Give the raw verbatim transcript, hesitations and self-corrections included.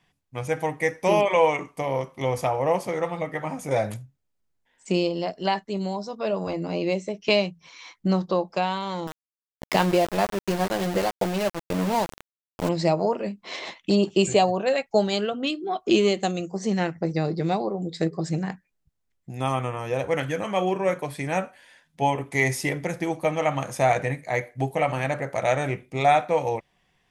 No sé por qué todo Sí, lo, todo lo sabroso y broma es lo que más hace daño. sí, la- lastimoso, pero bueno, hay veces que nos toca cambiar la rutina también de la comida, porque no, uno se aburre. Y, y se Sí. aburre de comer lo mismo y de también cocinar. Pues yo, yo me aburro mucho de cocinar. No, no, no. Ya- bueno, yo no me aburro de cocinar porque siempre estoy buscando la, ma- o sea, tiene- hay- busco la manera de preparar el plato